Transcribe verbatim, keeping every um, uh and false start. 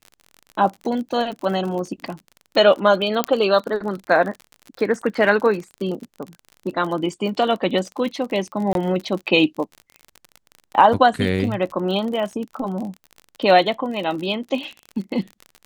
a punto de poner música, pero más bien lo que le iba a preguntar, quiero escuchar algo distinto, digamos, distinto a lo que yo escucho, que es como mucho K-pop. Algo Ok. así que me recomiende, así como que vaya con el ambiente.